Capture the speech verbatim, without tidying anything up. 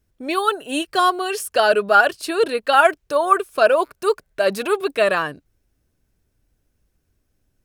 میون e commerce کارٕبار چھ ریکارڈ توڑ فروختک تجربہٕ کران۔